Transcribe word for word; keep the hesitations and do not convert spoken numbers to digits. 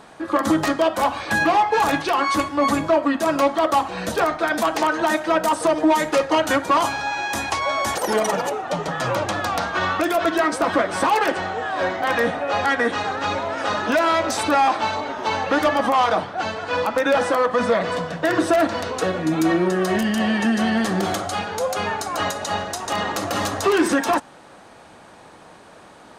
Come with the baba. No boy can't trick me with no weed and no gabba. Can't climb bad man like ladder. Some boy they on the bar. Yeah, man. Big up the gangster friends. Sound it. Any, any. Youngster. Big up my father. I'm the S I represent. Him say. Music.